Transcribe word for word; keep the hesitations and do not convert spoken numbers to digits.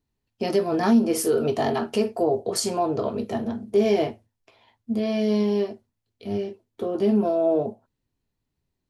いや、でもないんです、みたいな、結構押し問答みたいなんで、で、えーっと、でも、